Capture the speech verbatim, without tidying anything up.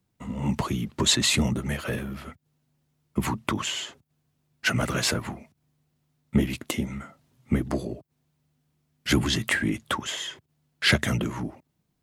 ont pris possession de mes rêves. Vous tous, je m'adresse à vous, mes victimes, mes bourreaux. Je vous ai tués tous, chacun de vous,